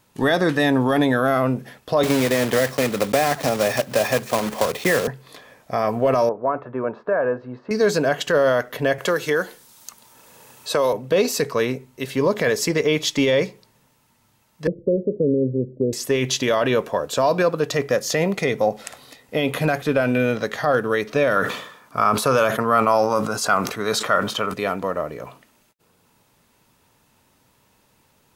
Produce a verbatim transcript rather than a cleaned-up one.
Rather than running around plugging it in directly into the back of the, the headphone port here, um, what I'll want to do instead is, you see there's an extra connector here. So basically, if you look at it, see the H D A? This basically means it's the H D audio port. So I'll be able to take that same cable and connect it onto the card right there, um, so that I can run all of the sound through this card instead of the onboard audio.